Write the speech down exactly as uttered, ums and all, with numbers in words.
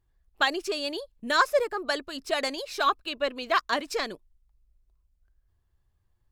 పనిచేయని, నాసిరకం బల్బు ఇచ్చాడని shop keeper మీద అరిచాను.